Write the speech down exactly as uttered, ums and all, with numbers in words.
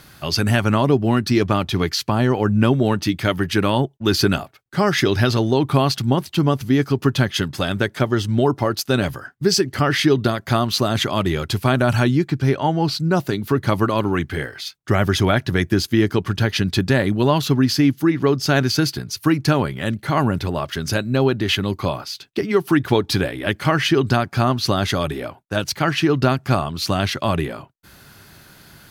And have an auto warranty about to expire or no warranty coverage at all? Listen up. CarShield has a low-cost month-to-month vehicle protection plan that covers more parts than ever. Visit carshield.com slash audio to find out how you could pay almost nothing for covered auto repairs. Drivers who activate this vehicle protection today will also receive free roadside assistance, free towing, and car rental options at no additional cost. Get your free quote today at carshield.com slash audio. That's carshield.com slash audio.